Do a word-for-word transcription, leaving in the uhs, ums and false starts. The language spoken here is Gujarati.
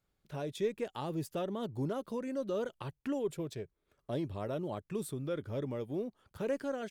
થાય છે કે આ વિસ્તારમાં ગુનાખોરીનો દર આટલો ઓછો છે. અહીં ભાડાનું આટલું સુંદર ઘર મળવું ખરેખર આશ્ચર્યજનક છે.